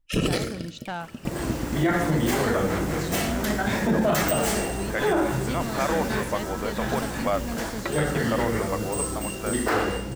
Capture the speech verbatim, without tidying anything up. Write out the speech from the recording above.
Bello, mi sta. Я фугирую. Конечно, ну, хорошую погоду, это очень важно. Хорошую погоду, потому что